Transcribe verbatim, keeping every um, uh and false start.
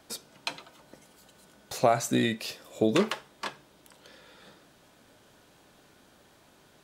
plastic holder.